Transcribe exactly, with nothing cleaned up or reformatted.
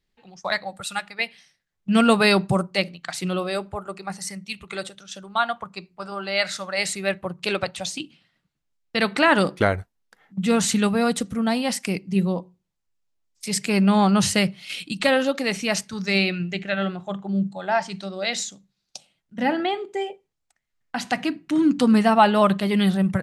como usuaria, como persona que ve, no lo veo por técnica, sino lo veo por lo que me hace sentir, porque lo ha hecho otro ser humano, porque puedo leer sobre eso y ver por qué lo ha hecho así. Pero claro, Claro. yo si lo veo hecho por una I A es que digo, si es que no, no sé. Y claro, es lo que decías tú de, de crear a lo mejor como un collage y todo eso. Realmente, ¿hasta qué punto me da valor que haya una,